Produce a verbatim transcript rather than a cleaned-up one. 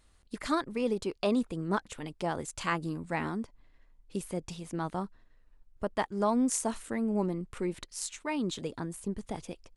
"You can't really do anything much when a girl is tagging around," he said to his mother, but that long-suffering woman proved strangely unsympathetic.